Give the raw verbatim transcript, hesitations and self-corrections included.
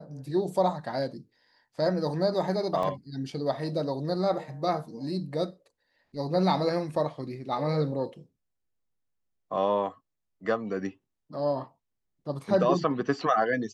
بتجيبه في فرحك عادي. فاهم؟ الأغنية الوحيدة اللي بحب، اه. يعني مش الوحيدة، الأغنية اللي أنا بحبها ليه بجد، الأغنية اللي عملها يوم فرحه دي، اللي عملها لمراته. اه، جامدة دي. اه. أنت انت بتحب اصلا إيه؟ بتسمع اغاني